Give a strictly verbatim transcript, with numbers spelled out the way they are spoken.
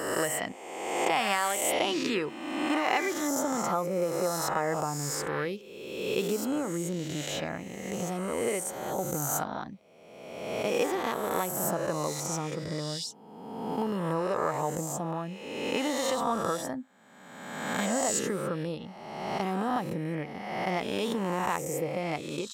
Listen. Hey, Alex, thank you. You know, every time someone tells me they feel inspired by my story, it gives me a reason to keep sharing it, because I know that it's helping someone. Isn't that what lights us up the most as entrepreneurs? When we know that we're helping someone, even if it's just one person? I know that's true for me, and I know my community, and that making an impact is the thing that gets